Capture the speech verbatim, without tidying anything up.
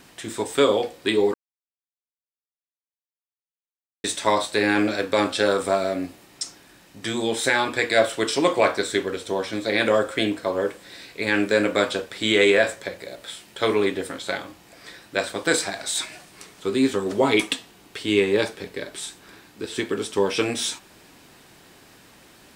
to fulfill the order. Just tossed in a bunch of um, dual sound pickups, which look like the Super Distortions and are cream colored, and then a bunch of P A F pickups, totally different sound. That's what this has. So these are white P A F pickups. The Super Distortions